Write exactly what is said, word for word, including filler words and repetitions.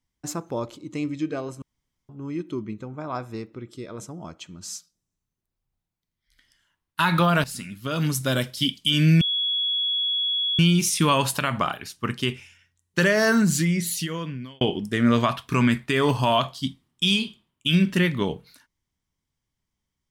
essa P O C, e tem vídeo delas no, no YouTube, então vai lá ver, porque elas são ótimas. Agora sim, vamos dar aqui início aos trabalhos, porque transicionou. Demi Lovato prometeu rock e entregou.